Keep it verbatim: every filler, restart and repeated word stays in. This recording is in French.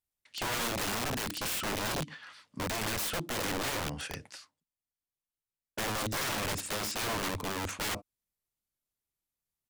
qui regarde et qui sourit dans la soupe à l'hiver, en fait. Les médias, on va être sincère, encore une fois,